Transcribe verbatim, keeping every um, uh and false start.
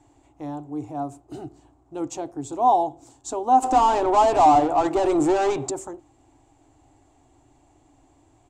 and we have no checkers at all. So left eye and right eye are getting very different